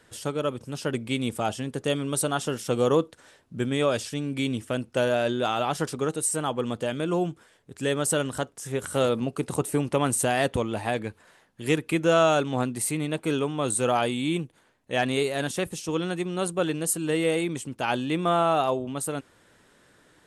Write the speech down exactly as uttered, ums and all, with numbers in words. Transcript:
الشجرة باتناشر جنيه، فعشان انت تعمل مثلا عشر شجرات بمية وعشرين جنيه، فانت ال- على عشر شجرات اساسا عقبال ما تعملهم تلاقي مثلا خدت في خ... ممكن تاخد فيهم تمن ساعات ولا حاجة. غير كده المهندسين هناك اللي هم الزراعيين، يعني انا شايف الشغلانة دي مناسبة للناس اللي هي ايه مش متعلمة او مثلا